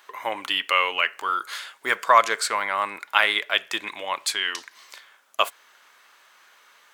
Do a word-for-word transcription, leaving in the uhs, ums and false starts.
Home Depot, like we're we have projects going on. I I didn't want to